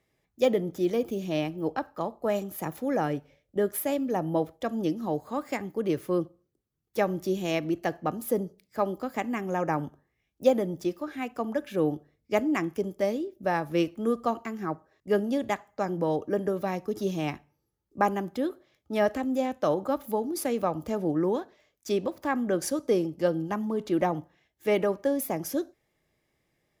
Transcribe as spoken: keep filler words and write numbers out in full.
Gia đình chị Lê Thị Hè, ngụ ấp Cỏ Quen, xã Phú Lợi, được xem là một trong những hộ khó khăn của địa phương. Chồng chị Hè bị tật bẩm sinh, không có khả năng lao động. Gia đình chỉ có hai công đất ruộng, gánh nặng kinh tế và việc nuôi con ăn học gần như đặt toàn bộ lên đôi vai của chị Hè. Ba năm trước, nhờ tham gia tổ góp vốn xoay vòng theo vụ lúa, chị bốc thăm được số tiền gần năm mươi triệu đồng về đầu tư sản xuất.